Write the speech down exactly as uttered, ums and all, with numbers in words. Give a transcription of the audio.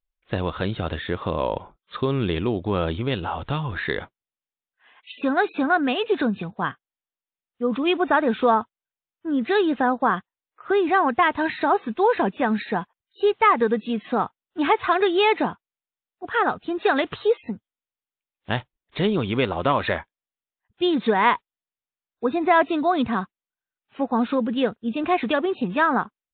在我很小的时候，村里路过一位老道士。行了行了，没句正经话，有主意不早点说。你这一番话可以让我大唐少死多少将士，积大德的计策，你还藏着掖着，不怕老天降雷劈死你。哎，真有一位老道士。闭嘴，我现在要进宫一趟，父皇说不定已经开始调兵遣将了，